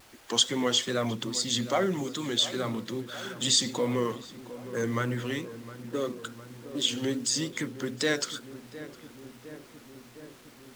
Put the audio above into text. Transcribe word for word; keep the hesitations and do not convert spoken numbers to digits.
Parce que moi, je fais la moto. Si j'ai pas une moto, mais je fais la moto, je sais comment euh, manœuvrer. Donc, je me dis que peut-être